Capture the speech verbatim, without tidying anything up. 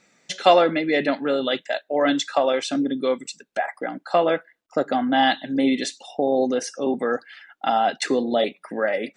color, maybe I don't really like that orange color, so I'm going to go over to the background color, click on that, and maybe just pull this over uh, to a light gray.